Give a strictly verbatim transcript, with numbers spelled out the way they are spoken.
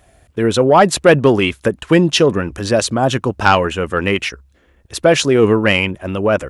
There is a widespread belief that twin children possess magical powers over nature, especially over rain and the weather.